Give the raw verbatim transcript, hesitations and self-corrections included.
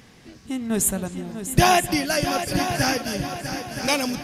Daddy, like my daddy.